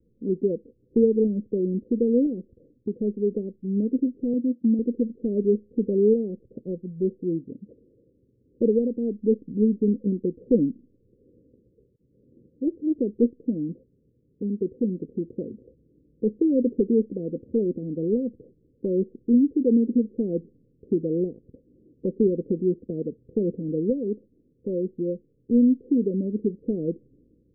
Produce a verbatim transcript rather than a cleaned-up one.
we get the avalanche going to the left because we got negative charges, negative charges to the left of this region. But what about this region in between? Let's look at this point in between the two plates. The field produced by the plate on the left goes into the negative charge to the left. The field produced by the plate on the right goes into the negative charge